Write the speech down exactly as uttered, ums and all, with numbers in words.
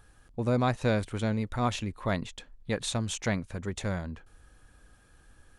Although my thirst was only partially quenched, yet some strength had returned.